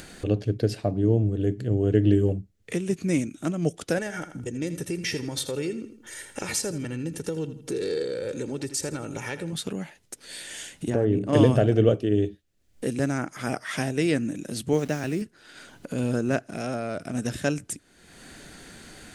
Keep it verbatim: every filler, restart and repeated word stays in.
العضلات اللي بتسحب يوم ورج- ورجل يوم. الاتنين، انا مقتنع بان انت تمشي المسارين احسن من ان انت تاخد آه، لمدة سنة ولا حاجة مسار واحد. يعني طيب اللي انت اه عليه دلوقتي ايه؟ اللي انا ح- حاليا الاسبوع ده عليه، آه لا، آه انا دخلت